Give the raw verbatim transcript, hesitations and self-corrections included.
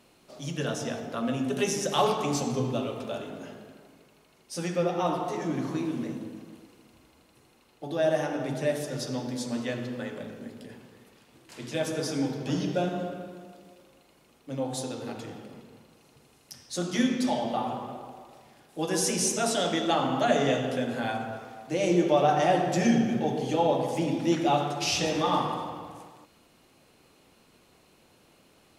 i deras hjärta, men inte precis allting som bubblar upp där inne. Så vi behöver alltid urskiljning. Och då är det här med bekräftelse någonting som har hjälpt mig väldigt mycket. Bekräftelse mot Bibeln, men också den här typen. Så Gud talar. Och det sista som jag vill landa egentligen här, det är ju bara, är du och jag villig att shema?